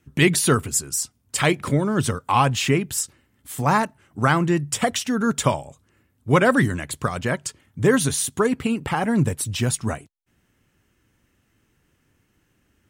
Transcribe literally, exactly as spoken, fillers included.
Big surfaces, tight corners, or odd shapes, flat, rounded, textured, or tall. Whatever your next project, there's a spray paint pattern that's just right.